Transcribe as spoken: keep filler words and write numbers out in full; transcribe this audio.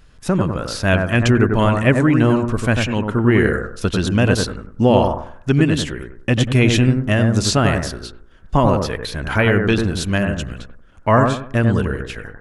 Some of us have entered upon every known professional career, such as medicine, law, the ministry, education and the sciences, politics and higher business management, art and literature.